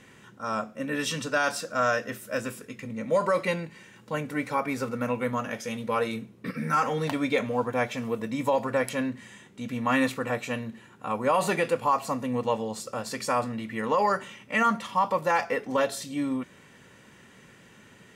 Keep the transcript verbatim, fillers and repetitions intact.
Uh, in addition to that, uh, if as if it couldn't get more broken, playing three copies of the Metal Greymon X Antibody, not only do we get more protection with the default protection, D P minus protection, uh, we also get to pop something with level uh, six thousand D P or lower, and on top of that, it lets you